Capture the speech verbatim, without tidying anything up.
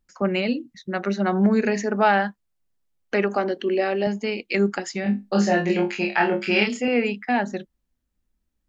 con él, es una persona muy reservada, pero cuando tú le hablas de educación, o sea, de lo que a lo que él se dedica a hacer,